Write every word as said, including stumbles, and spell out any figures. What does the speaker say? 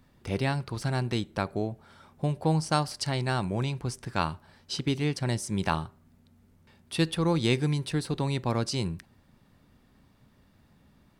대량 도산한 데 있다고 홍콩 사우스차이나 모닝포스트가 십일 일 전했습니다. 최초로 예금 인출 소동이 벌어진